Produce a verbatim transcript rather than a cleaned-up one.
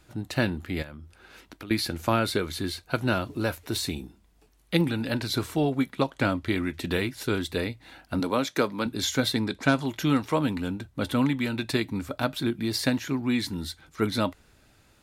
ten p m. The police and fire services have now left the scene. England enters a four-week lockdown period today, Thursday, and the Welsh Government is stressing that travel to and from England must only be undertaken for absolutely essential reasons, for example,